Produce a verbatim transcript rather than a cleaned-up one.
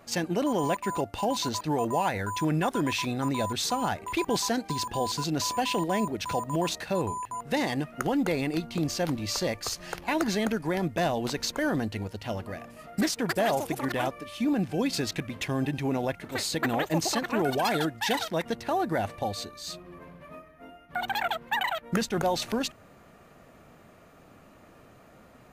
sent little electrical pulses through a wire to another machine on the other side. People sent these pulses in a special language called Morse code. Then, one day in eighteen seventy-six, Alexander Graham Bell was experimenting with the telegraph. Mister Bell figured out that human voices could be turned into an electrical signal and sent through a wire just like the telegraph pulses. Mister Bell's first